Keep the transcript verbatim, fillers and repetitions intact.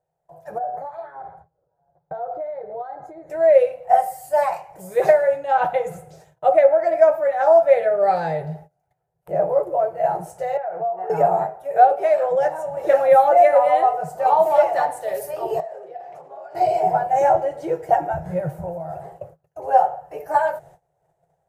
Okay, one, two, three. A six. Very nice. Okay, we're going to go for an elevator ride. Yeah, we're going downstairs. Well, we are. Okay, well, let's, we can we all get in? All walk downstairs. Yeah. Come on in. What the hell did you come up here for? Well, because